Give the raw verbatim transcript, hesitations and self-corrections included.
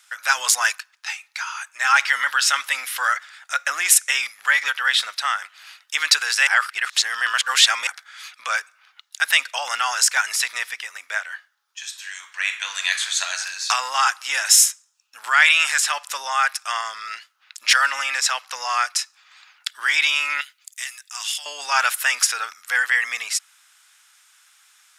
that was like, thank God. Now I can remember something for a, at least a regular duration of time. Even to this day, I remember, but I think all in all, it's gotten significantly better. Just through brain building exercises? A lot, yes. Writing has helped a lot. Um, journaling has helped a lot. Reading, and a whole lot of thanks to the very, very many